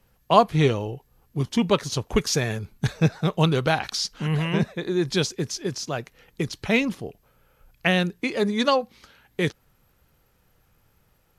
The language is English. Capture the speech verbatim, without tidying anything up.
uphill with two buckets of quicksand on their backs. Mm-hmm. It just, it's, it's like, it's painful. And, and you know, it,